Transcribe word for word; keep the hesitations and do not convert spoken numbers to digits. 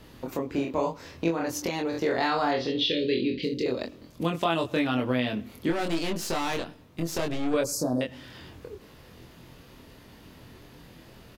from people. You want to stand with your allies and show that you can do it. One final thing on Iran. You're on the inside, inside the U S Senate.